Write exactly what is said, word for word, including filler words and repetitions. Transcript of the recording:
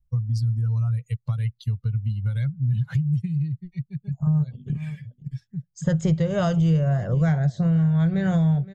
ho bisogno di lavorare e parecchio per vivere, quindi Sta zitto, io oggi, eh, guarda, sono almeno